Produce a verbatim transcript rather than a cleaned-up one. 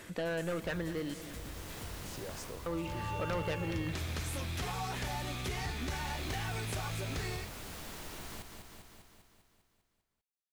انت ناوي تعمل ال ناوي او ناوي تعمل